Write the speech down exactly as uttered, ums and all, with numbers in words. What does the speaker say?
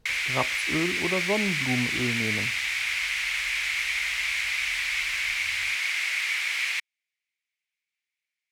Rapsöl oder Sonnenblumenöl nehmen.